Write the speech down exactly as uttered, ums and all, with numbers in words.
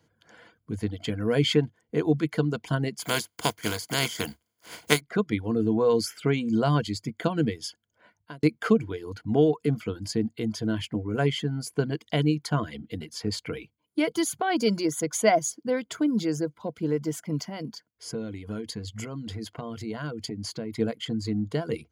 Within a generation, it will become the planet's most populous nation. It could be one of the world's three largest economies, and it could wield more influence in international relations than at any time in its history. Yet despite India's success, there are twinges of popular discontent. Surly voters drummed his party out in state elections in Delhi,